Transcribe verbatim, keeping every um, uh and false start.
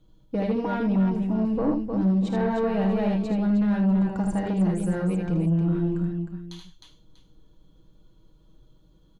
Yali mwami mufumbo nga mukyala we yali ayitibwa Nnaalongo Kasalina Zaawedde Muwanga.